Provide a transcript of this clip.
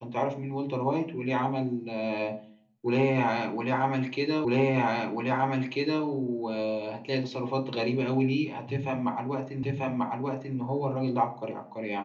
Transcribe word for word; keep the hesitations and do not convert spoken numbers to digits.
انت عارف مين والتر وايت وليه عمل آه، وليه ع- وليه عمل كده وليه ع- وليه عمل كده وهتلاقي تصرفات غريبة قوي ليه، هتفهم مع الوقت ان تفهم مع الوقت ان هو الراجل ده عبقري عبقري يعني.